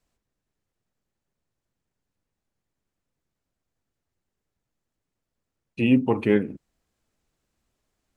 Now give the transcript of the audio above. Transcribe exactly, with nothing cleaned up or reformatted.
Sí, porque